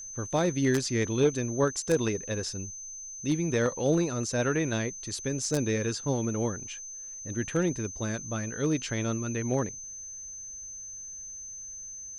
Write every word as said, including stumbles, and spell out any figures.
For five years he had lived and worked steadily at Edison, leaving there only on Saturday night to spend Sunday at his home in Orange, and returning to the plant by an early train on Monday morning.